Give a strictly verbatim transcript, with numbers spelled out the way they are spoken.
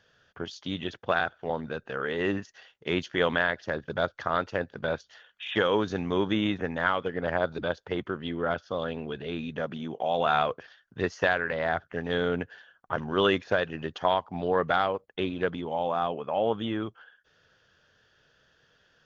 prestigious platform that there is. H B O Max has the best content, the best shows and movies, and now they're going to have the best pay-per-view wrestling with A E W All Out this Saturday afternoon. I'm really excited to talk more about A E W All Out with all of you.